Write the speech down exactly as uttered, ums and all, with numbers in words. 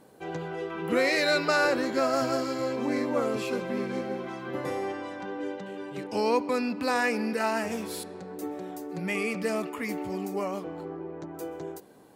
Great and mighty God, we worship you. You opened blind eyes, made the crippled walk,